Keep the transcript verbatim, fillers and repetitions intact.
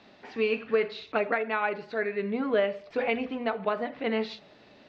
week, which like right now I just started a new list. So anything that wasn't finished